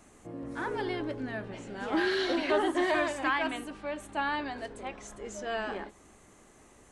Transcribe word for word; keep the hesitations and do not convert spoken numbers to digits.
I'm a little bit nervous now. Yeah. Because it's the first time. Because and it's the first time and the text is... Uh, yeah.